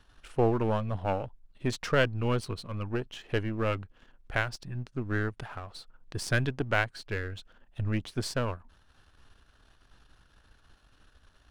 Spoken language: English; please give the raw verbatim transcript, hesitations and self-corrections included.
forward along the hall, his tread noiseless on the rich, heavy rug, passed into the rear of the house, descended the back stairs, and reached the cellar.